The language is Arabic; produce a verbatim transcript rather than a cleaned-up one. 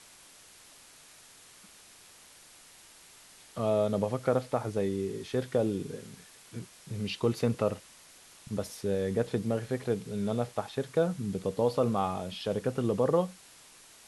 آه، انا بفكر افتح زي شركة ل- مش كول سنتر، بس جت في دماغي فكرة ان انا افتح شركة بتتواصل مع الشركات اللي بره،